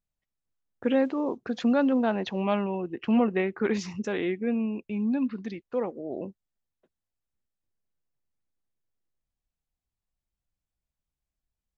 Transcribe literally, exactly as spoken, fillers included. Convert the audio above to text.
그래도 그 중간중간에 정말로 내 정말로 내 글을 진짜 읽은 읽는 분들이 있더라고.